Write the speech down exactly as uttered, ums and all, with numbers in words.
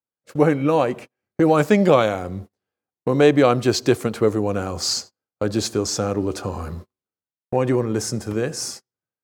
won't like who I think I am. Or maybe I'm just different to everyone else. I just feel sad all the time. Why do you want to listen to this?